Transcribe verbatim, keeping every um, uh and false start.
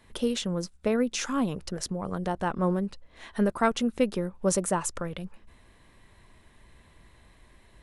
Occasion was very trying to Miss Moreland at that moment, and the crouching figure was exasperating.